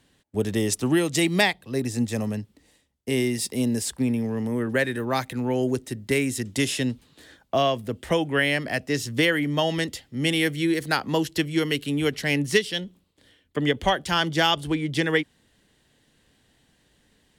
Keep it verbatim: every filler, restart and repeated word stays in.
what it is. The real J Mac, ladies and gentlemen, is in the screening room, and we're ready to rock and roll with today's edition of the program. At this very moment, many of you, if not most of you, are making your transition from your part-time jobs where you generate